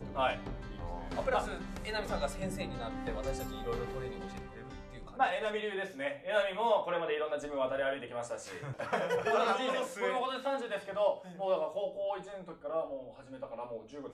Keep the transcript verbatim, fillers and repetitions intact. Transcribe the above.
はい。プラスえなみさんが先生になって私たちにいろいろトレーニングを教えてくれるっていう感じ。まあえなみ流ですね。えなみもこれまでいろんなジムを渡り歩いてきましたし、これも今年さんじゅうですけど、もうだから高校いちねんの時からもう始めたからもうじゅうご